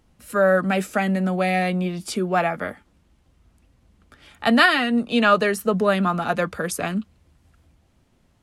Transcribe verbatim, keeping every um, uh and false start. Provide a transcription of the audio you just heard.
for my friend in the way I needed to, whatever. And then, you know, there's the blame on the other person.